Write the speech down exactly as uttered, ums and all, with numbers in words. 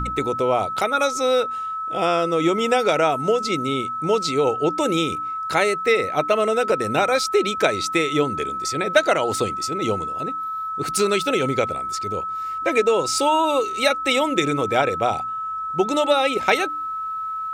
ってことは必ずあの読みながら文字に文字を音に変えて頭の中で鳴らして理解して読んでるんですよね。だから遅いんですよね、読むのはね。普通の人の読み方なんですけど、だけどそうやって読んでるのであれば僕の場合早